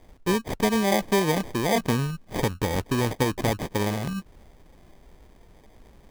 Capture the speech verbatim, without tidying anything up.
It's getting after West eleven, said Dorothy as they catched the line.